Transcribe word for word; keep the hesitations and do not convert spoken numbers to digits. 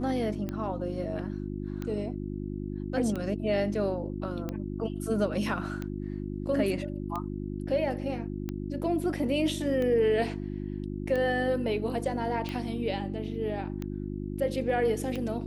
那也挺好的耶。对，那你们那边就呃工资怎么样？可以说吗？可以啊，可以啊。这工资肯定是跟美国和加拿大差很远，但是在这边也算是能